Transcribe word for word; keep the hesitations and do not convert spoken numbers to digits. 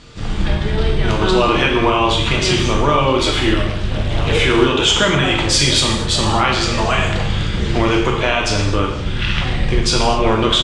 You know, there's a lot of hidden wells you can't see from the roads. If you're if you're real discriminate, you can see some some rises in the land where they put pads in, but I think it's in a lot more nooks